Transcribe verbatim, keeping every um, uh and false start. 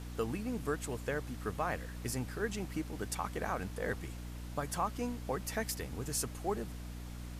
the leading virtual therapy provider is encouraging people to talk it out in therapy by talking or texting with a supportive